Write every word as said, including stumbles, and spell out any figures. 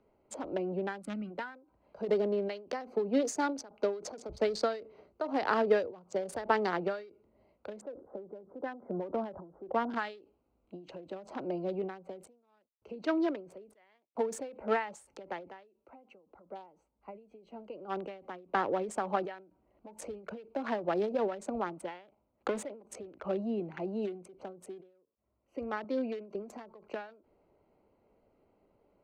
七名遇難者名單，佢哋嘅年齡介乎於三十到七十四歲，都係亞裔或者西班牙裔。據悉，死者之間全部都係同事關係。而除咗七名嘅遇難者之外，其中一名死者 Jose Perez 嘅弟弟 Pedro Perez 係呢次槍擊案嘅第八位受害人。目前佢亦都係唯一一位生還者。據悉，目前佢依然喺醫院接受治療。聖馬刁縣警察局長